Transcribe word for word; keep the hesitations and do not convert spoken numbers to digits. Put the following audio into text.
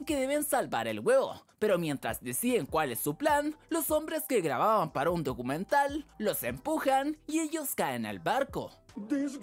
que deben salvar el huevo, pero mientras deciden cuál es su plan, los hombres que grababan para un documental los empujan y ellos caen al barco.